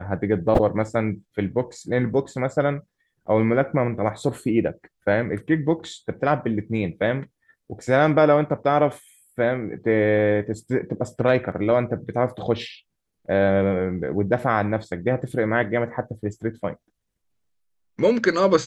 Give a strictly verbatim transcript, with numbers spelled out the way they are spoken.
هتيجي تدور مثلا في البوكس، لان البوكس مثلا او الملاكمه انت محصور في ايدك، فاهم؟ الكيك بوكس انت بتلعب بالاثنين، فاهم؟ وكسلام بقى لو انت بتعرف، فاهم، ت- تست... تبقى سترايكر، اللي هو انت بتعرف تخش آه، وتدافع عن نفسك، دي هتفرق معاك جامد حتى في الستريت فايت. ممكن اه، بس